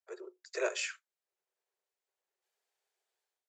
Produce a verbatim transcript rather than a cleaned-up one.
بدون تلاش.